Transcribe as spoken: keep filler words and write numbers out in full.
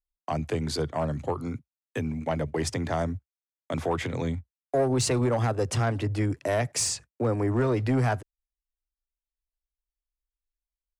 on things that aren't important and wind up wasting time, unfortunately. Or we say we don't have the time to do X when we really do have